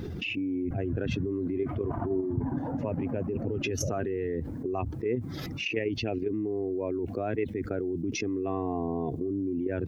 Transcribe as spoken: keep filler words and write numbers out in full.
și a intrat și domnul director cu fabrica de procesare lapte și aici avem o alocare pe care o ducem la un miliard